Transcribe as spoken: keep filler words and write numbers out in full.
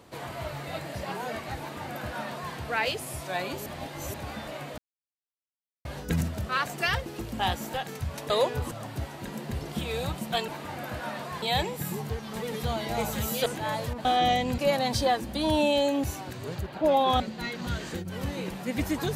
Rice. Rice. Pasta. Pasta. Soap. Cubes. Onions. This is so and again, and she has beans, corn. Did you do